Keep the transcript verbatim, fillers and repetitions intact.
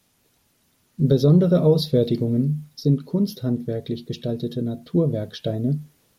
Besondere Ausfertigungen sind kunsthandwerklich gestaltete Naturwerksteine